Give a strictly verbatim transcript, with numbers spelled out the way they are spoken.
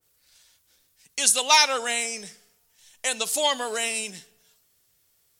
is the latter rain and the former rain